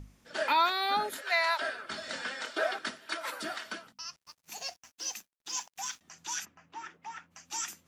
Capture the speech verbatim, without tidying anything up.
Oh, snap.